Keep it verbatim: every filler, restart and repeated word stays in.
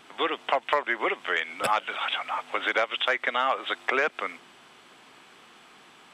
Would have probably would have been. I, I don't know. Was it ever taken out as a clip? And